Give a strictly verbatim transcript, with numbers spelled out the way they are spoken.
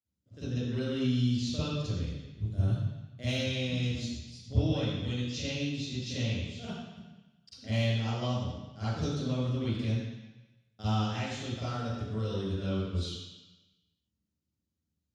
that really spoke to me. Okay. And boy, when it changed, it changed. And I love them. I cooked them over the weekend. Uh, I actually fired up the grill even though it was